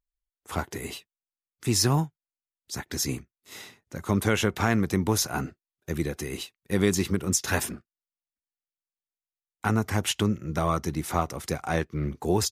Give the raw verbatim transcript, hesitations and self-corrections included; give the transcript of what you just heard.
fragte ich. »Wieso?« sagte sie. »Da kommt Herschel Pine mit dem Bus an«, erwiderte ich. »Er will sich mit uns treffen.« Anderthalb Stunden dauerte die Fahrt auf der alten, groß